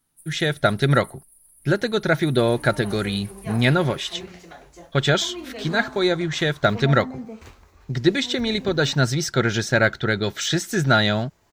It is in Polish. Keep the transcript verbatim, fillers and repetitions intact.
się w tamtym roku. Dlatego trafił do kategorii nie nowości. Chociaż w kinach pojawił się w tamtym roku. Gdybyście mieli podać nazwisko reżysera, którego wszyscy znają,